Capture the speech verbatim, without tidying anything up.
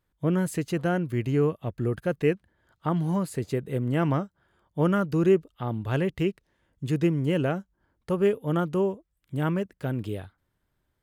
ᱚᱱᱟ ᱥᱮᱪᱮᱫᱟᱱ video upload ᱠᱟᱛᱮᱫ ᱟᱢᱦᱚᱸ ᱥᱮᱪᱮᱫ ᱮᱢ ᱧᱟᱢᱟ ᱾ ᱚᱱᱟ ᱫᱩᱨᱤᱵᱽ ᱟᱢ ᱵᱷᱟᱞᱮ ᱴᱷᱤᱠ ᱡᱩᱫᱤᱢ ᱧᱮᱞᱟ ᱛᱚᱵᱮ ᱚᱱᱟ ᱫᱚ ᱧᱟᱢᱮᱫ ᱠᱟᱱ ᱜᱮᱭᱟ ᱾